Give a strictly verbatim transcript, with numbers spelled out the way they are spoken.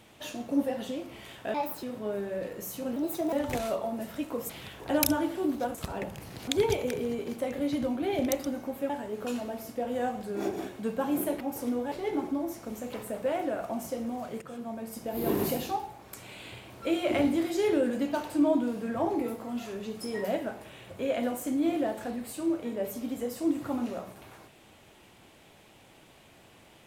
ont convergé euh, sur, euh, sur les missionnaires euh, en Afrique aussi. Alors Marie-Claude Bartral est, est, est agrégée d'anglais et maître de conférence à l'École normale supérieure de, de Paris-Sacran-Honoré. Maintenant, c'est comme ça qu'elle s'appelle, anciennement École normale supérieure de Cachan. Et elle dirigeait le, le département de, de langue quand je, j'étais élève, et elle enseignait la traduction et la civilisation du Commonwealth.